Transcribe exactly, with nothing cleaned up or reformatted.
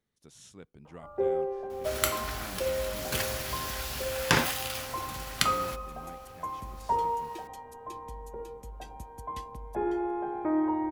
to slip and drop down. It might catch you asleep.